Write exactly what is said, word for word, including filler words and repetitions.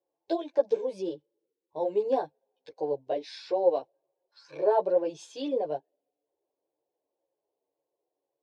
только друзей. А у меня, такого большого, храброго и сильного,